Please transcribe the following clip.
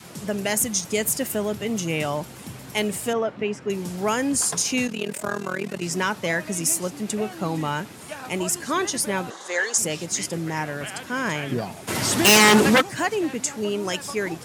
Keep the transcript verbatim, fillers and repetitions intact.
the message gets to Philip in jail, and Philip basically runs to the infirmary, but he's not there because he slipped into a coma, and he's conscious now, but very sick. It's just a matter of time. Yeah. And we're cutting between, like, here in